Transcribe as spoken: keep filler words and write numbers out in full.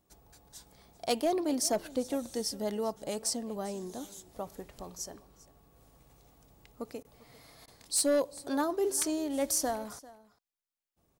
Again we'll substitute this value of x and y in the profit function. Okay, so now we'll see, let's uh,